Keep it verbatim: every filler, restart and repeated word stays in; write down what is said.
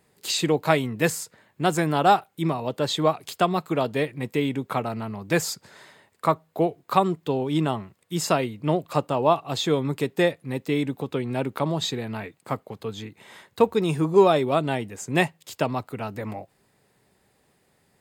岸路会員です。なぜなら今私は北枕で寝ているからなのです。かっこ関東以南以西の方は足を向けて寝ていることになるかもしれない。かっこ閉じ。特に不具合はないですね。北枕でも。